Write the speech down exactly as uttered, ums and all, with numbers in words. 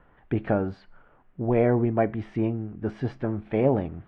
because where we might be seeing the system failing